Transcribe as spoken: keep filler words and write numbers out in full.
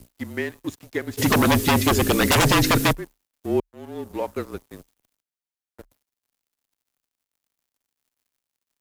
कि मैं उसकी केमिस्ट्री को मैंने चेंज कैसे करना है, कैसे चेंज करते हैं, वो ब्लॉकर्स लगते हैं।